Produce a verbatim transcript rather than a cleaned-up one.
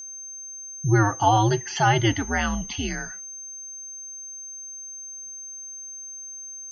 We're all excited around here.